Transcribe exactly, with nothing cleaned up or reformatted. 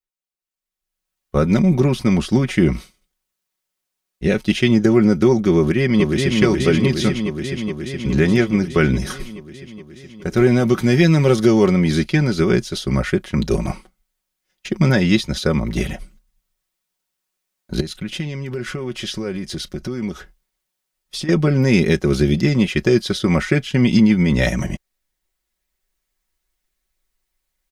По одному грустному случаю я в течение довольно долгого времени посещал больницу для нервных больных, которая на обыкновенном разговорном языке называется сумасшедшим домом, чем она и есть на самом деле. За исключением небольшого числа лиц испытуемых, все больные этого заведения считаются сумасшедшими и невменяемыми.